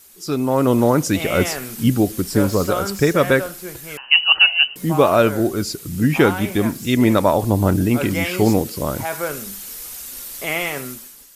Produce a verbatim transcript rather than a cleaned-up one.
neunundneunzig als E-Book bzw. als Paperback. Überall, wo es Bücher gibt, wir geben Ihnen aber auch nochmal einen Link in die Shownotes rein.